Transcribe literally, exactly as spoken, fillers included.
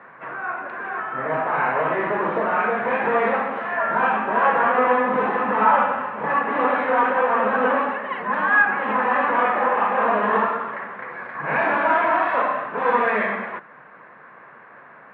วันนี้สนุกสนานเป็นเช่นเคยครับท่านพระอาจารย์ลงสุขสาวท่านที่วันนี้เราจะวางท่านลุกที่มาแล้วชาวจังหวัดนครปฐมแม้จะได้แล้วด้วย